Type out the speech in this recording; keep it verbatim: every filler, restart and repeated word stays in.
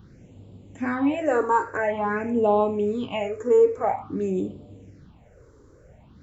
Kami lemak ayam, lor mee and Clay Pot Mee.